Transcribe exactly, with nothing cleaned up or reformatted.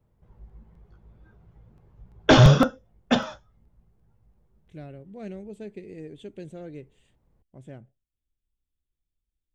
Claro, bueno, vos sabés que eh, yo pensaba que, o sea,